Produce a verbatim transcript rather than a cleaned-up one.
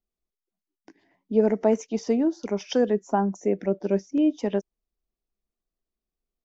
Європейський Союз розширить санкції проти Росії через